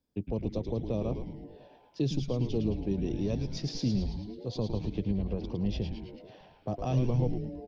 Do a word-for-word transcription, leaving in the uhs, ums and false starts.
Ripoto tsa kotara tse supang tswelopele ya ditshitshinyo tsa South African Human Rights Commission. Baahi ba ho